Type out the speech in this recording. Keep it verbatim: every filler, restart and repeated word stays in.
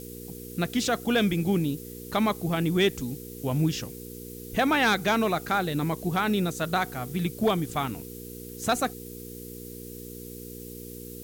na kisha kule mbinguni kama kuhani wetu wa mwisho. Hema ya Agano la Kale na makuhani na sadaka vilikuwa mifano. Sasa